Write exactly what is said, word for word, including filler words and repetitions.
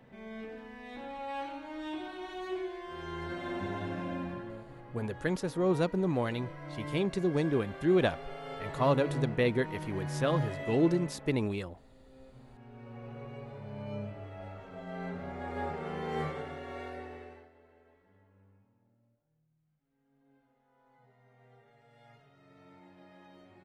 When the princess rose up in the morning, she came to the window and threw it up, and called out to the beggar if he would sell his golden spinning wheel.